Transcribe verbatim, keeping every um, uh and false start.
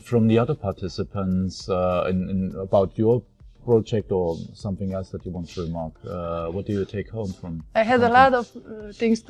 from the other participants uh, in, in about your project or something else that you want to remark? Uh, what do you take home from? I had a lot of uh, things